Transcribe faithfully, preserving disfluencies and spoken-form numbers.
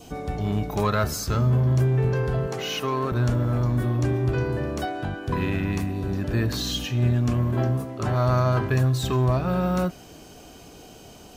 Um coração chorando e destino abençoado.